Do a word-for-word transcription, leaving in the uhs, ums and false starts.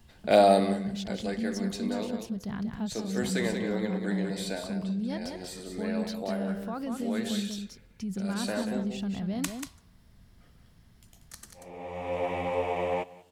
Um, I'd like everyone to know. So the first thing I do, I'm going to bring in a sound. And this is a male choir voice uh, sample.